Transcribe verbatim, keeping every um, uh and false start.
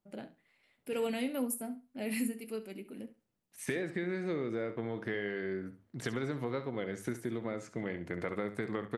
otra. Pero bueno, a mí me gusta ver ese tipo de películas. Sí, es que es eso, o sea, como que siempre se enfoca como en este estilo más como de intentar darte el